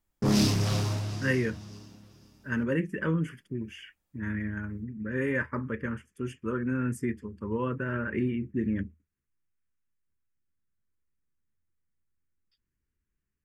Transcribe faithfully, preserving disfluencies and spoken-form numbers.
ايوه. انا بقالي كتير قوي ما شفتوش يعني، بقالي حبه كده ما شفتوش لدرجه ان انا نسيته. طب هو ده ايه الدنيا؟